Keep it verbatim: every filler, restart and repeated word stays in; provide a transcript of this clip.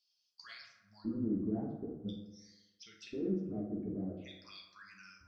grasp more. Let me grasp it. But so today's topic about hip hop bringing up